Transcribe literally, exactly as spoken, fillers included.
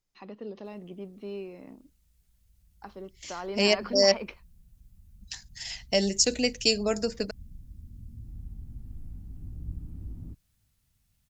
الحاجات اللي طلعت جديد دي قفلت هي علينا كل ال- حاجة. الشوكليت كيك برضو بتبقى